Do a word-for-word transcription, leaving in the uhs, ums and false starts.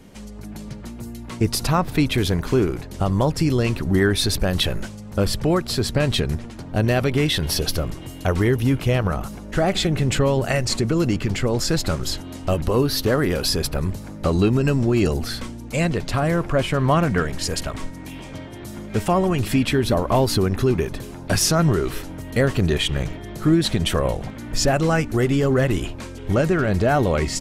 Its top features include a multi-link rear suspension, a sports suspension, a navigation system, a rear-view camera, traction control and stability control systems, a Bose stereo system, aluminum wheels, and a tire pressure monitoring system. The following features are also included: a sunroof, air conditioning, cruise control, satellite radio ready, leather and alloy